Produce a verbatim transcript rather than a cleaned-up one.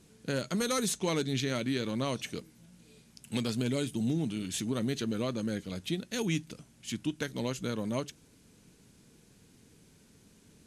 É, a melhor escola de engenharia aeronáutica, uma das melhores do mundo, seguramente a melhor da América Latina, é o I T A, Instituto Tecnológico da Aeronáutica.